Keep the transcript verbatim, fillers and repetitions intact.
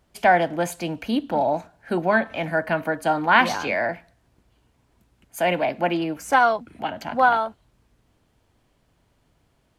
started listing people who weren't in her comfort zone last yeah. year. So anyway, what do you so, want to talk well, about?